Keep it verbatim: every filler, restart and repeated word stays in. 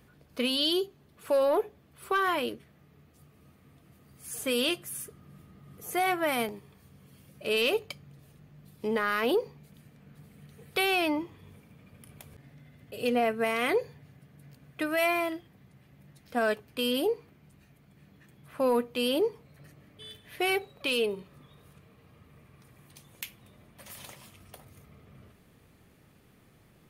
three, four, five, six, seven, eight, nine, ten, eleven, twelve, thirteen, fourteen, fifteen.